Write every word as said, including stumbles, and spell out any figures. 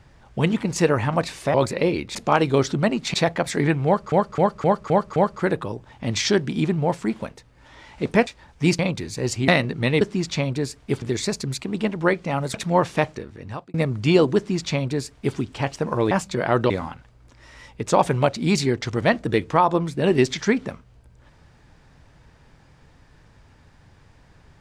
When you consider how much fat dogs age, its body goes through many checkups are even more, more, more, more, more, more critical and should be even more frequent. A pet these changes as he and many with these changes if their systems can begin to break down is much more effective in helping them deal with these changes if we catch them early after our dog on. It's often much easier to prevent the big problems than it is to treat them.